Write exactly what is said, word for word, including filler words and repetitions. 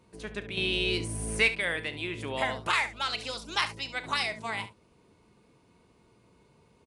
Start to be sicker than usual. Her barf molecules must be required for it.